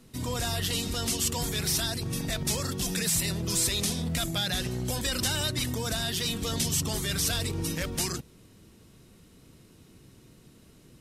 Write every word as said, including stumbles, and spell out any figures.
Coragem, vamos conversar, é Porto crescendo sem nunca parar. Com verdade e coragem, vamos conversar, é Porto.